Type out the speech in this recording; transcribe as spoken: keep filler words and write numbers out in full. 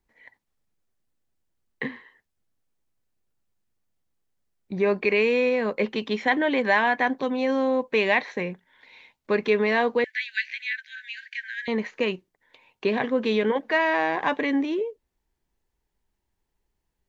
Yo creo, es que quizás no les daba tanto miedo pegarse, porque me he dado cuenta igual tenía hartos amigos que andaban en skate, que es algo que yo nunca aprendí.